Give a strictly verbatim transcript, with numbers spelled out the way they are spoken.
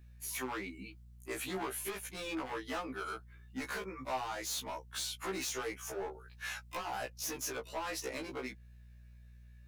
Three, if you were fifteen or younger, you couldn't buy smokes. Pretty straightforward. But since it applies to anybody